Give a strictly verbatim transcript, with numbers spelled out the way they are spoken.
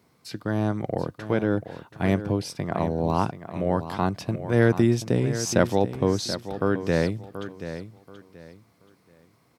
Instagram or Twitter. I am posting a lot more content there these days, several posts per day.